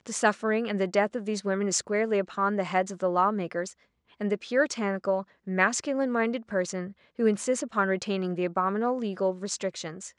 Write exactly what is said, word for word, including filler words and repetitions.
The suffering and the death of these women is squarely upon the heads of the lawmakers and the puritanical, masculine-minded person who insists upon retaining the abominable legal restrictions.